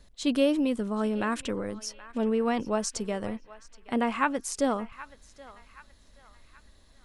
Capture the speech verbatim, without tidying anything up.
She gave me the volume afterwards, when we went west together, and I have it still.